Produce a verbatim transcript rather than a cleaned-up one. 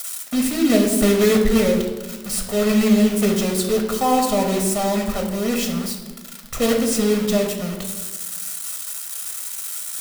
In a few minutes they reappeared, escorting the individuals who had caused all these solemn preparations toward the seat of judgment.